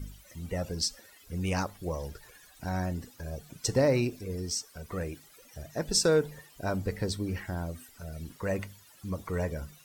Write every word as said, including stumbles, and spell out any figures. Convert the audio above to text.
endeavors in the app world. And uh, today is a great uh, episode um, because we have um, Greg McGregor